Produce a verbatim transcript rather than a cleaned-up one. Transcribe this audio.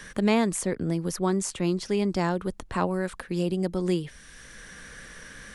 The man certainly was one strangely endowed with the power of creating a belief.